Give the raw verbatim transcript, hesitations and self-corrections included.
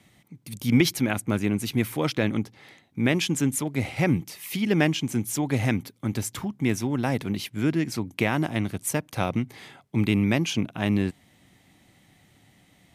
die mich zum ersten Mal sehen und sich mir vorstellen. Und Menschen sind so gehemmt, viele Menschen sind so gehemmt und das tut mir so leid. Und ich würde so gerne ein Rezept haben, um den Menschen eine